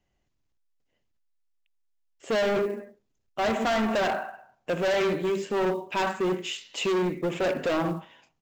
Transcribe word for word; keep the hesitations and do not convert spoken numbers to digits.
So I find that a very useful passage to reflect on.